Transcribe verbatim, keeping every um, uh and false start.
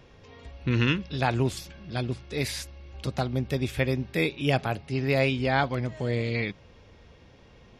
Uh-huh. La luz. La luz es totalmente diferente y a partir de ahí ya, bueno, pues